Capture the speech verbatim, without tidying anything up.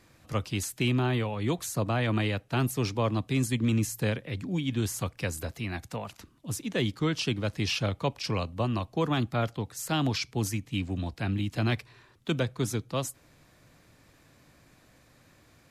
Prakész témája a jogszabály, amelyet Táncos Barna pénzügyminiszter egy új időszak kezdetének tart. Az idei költségvetéssel kapcsolatban a kormánypártok számos pozitívumot említenek, többek között azt,